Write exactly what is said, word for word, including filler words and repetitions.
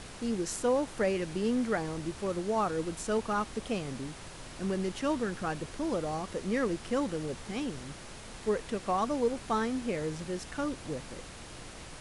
He was so afraid of being drowned before the water would soak off the candy, and when the children tried to pull it off, it nearly killed him with pain, for it took all the little fine hairs of his coat with it.